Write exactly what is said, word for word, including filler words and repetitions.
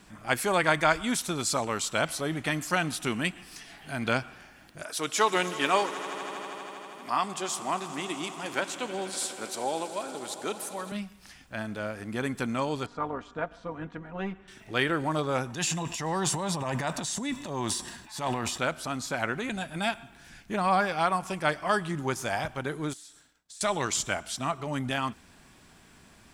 I feel like I got used to the cellar steps. They became friends to me. And uh, so children, you know, Mom just wanted me to eat my vegetables. That's all it was. It was good for me. And uh, in getting to know the cellar steps so intimately, later one of the additional chores was that I got to sweep those cellar steps on Saturday. And, and that, you know, I, I don't think I argued with that, but it was cellar steps, not going down